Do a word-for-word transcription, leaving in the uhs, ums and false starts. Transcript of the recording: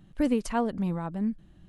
Prithee tell it me, Robin.